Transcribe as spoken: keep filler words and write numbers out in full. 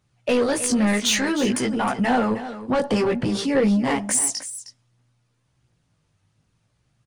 A listener truly did not know what they would be hearing next.